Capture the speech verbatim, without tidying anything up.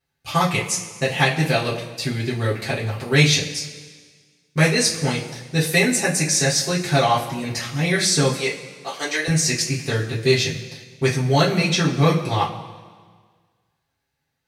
pockets that had developed through the road-cutting operations. By this point, the Finns had successfully cut off the entire Soviet one hundred sixty-third Division, with one major roadblock